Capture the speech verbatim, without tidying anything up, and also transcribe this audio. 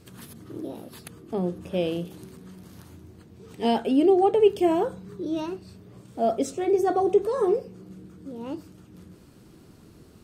Yes. Okay. Uh, you know what, Avikya? Yes. Uh, Israel is about to come. Yes.